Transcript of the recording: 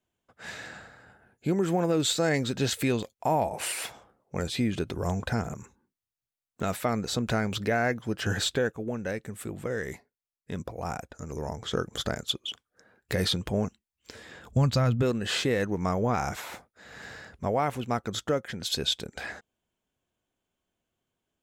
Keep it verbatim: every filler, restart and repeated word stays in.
Humor's one of those things that just feels off when it's used at the wrong time. Now, I find that sometimes gags which are hysterical one day can feel very impolite under the wrong circumstances. Case in point, once I was building a shed with my wife. My wife was my construction assistant.